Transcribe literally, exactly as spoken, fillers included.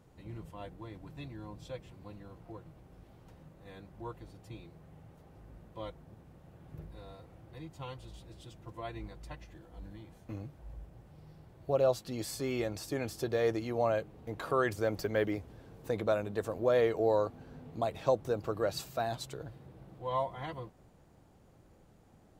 a unified way within your own section when you're important, and work as a team. But uh, many times it's, it's just providing a texture underneath. Mm-hmm. What else do you see in students today that you want to encourage them to maybe think about in a different way, or might help them progress faster? Well, I have a